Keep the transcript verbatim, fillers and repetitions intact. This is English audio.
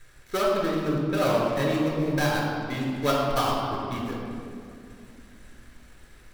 Trusted it to know anything back these swept tops of Egypt.